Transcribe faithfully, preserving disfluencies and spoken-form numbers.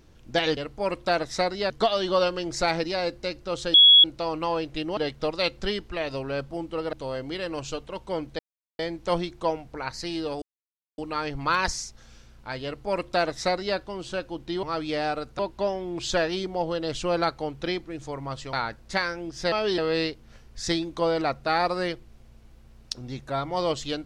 del por tercer día, código de mensajería de texto seiscientos noventa y nueve, director de doble u doble u doble u punto el grito de. Mire, nosotros contentos y complacidos una vez más. Ayer por tercer día consecutivo abierto conseguimos Venezuela con triple información. A chance cinco de la tarde indicamos doscientos